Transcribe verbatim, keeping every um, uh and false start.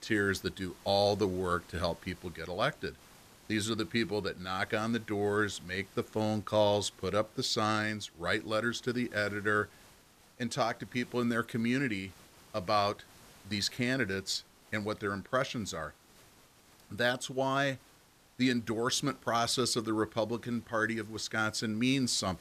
volunteers that do all the work to help people get elected. These are the people that knock on the doors, make the phone calls, put up the signs, write letters to the editor, and talk to people in their community about these candidates and what their impressions are. That's why the endorsement process of the Republican Party of Wisconsin means something.